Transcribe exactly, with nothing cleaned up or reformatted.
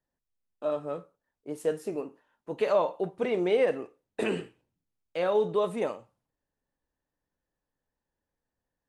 Aham. Esse é do segundo. Porque, ó, o primeiro é o do avião.